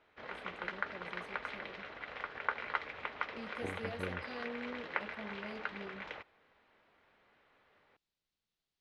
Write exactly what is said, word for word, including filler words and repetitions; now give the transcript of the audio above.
Uf, entonces me parece así chévere. ¿Y qué Vamos a estudiaste hacer eso. acá en, acá en Medellín?